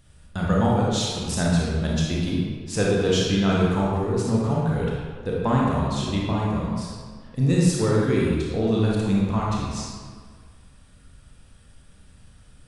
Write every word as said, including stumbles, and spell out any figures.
Abramovich, from the Center of Mensheviki, said that there should be neither conquerors nor conquered, that bygones should be bygones. In this were agreed all the left-wing parties.